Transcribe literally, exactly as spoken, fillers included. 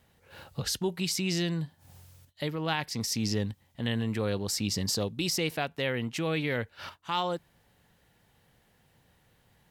a spooky season, a relaxing season, and an enjoyable season. So be safe out there. Enjoy your holiday.